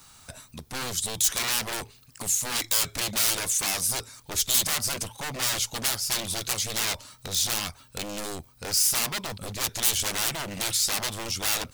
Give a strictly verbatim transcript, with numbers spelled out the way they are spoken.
depois do descalabro que foi a primeira fase. Hostilidades entre Comas, Comercial nos oitavos de final já no sábado, dia três de janeiro, neste sábado, vão jogar